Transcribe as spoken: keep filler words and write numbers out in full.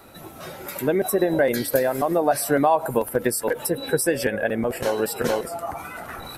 Limited in range, they are nonetheless remarkable for descriptive precision and emotional restraint.